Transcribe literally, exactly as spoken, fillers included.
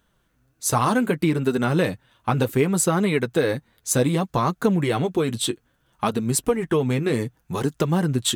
சாரம் கட்டியிருந்ததுனால அந்த ஃபேமஸான இடத்த சரியா பாக்க முடியாம போயிருச்சு, அத மிஸ் பண்ணிட்டோமேனு வருத்தமா இருந்துச்சு.